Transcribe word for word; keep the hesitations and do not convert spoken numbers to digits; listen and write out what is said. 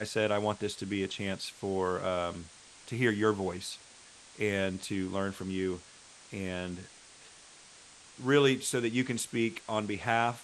I said, I want this to be a chance for um, to hear your voice and to learn from you, and really so that you can speak on behalf